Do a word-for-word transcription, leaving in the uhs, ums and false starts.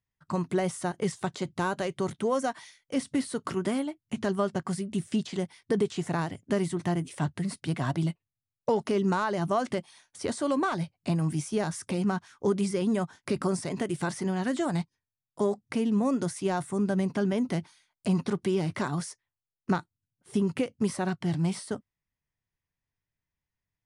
complessa e sfaccettata e tortuosa e spesso crudele e talvolta così difficile da decifrare da risultare di fatto inspiegabile. O che il male a volte sia solo male e non vi sia schema o disegno che consenta di farsene una ragione. O che il mondo sia fondamentalmente entropia e caos. Ma finché mi sarà permesso,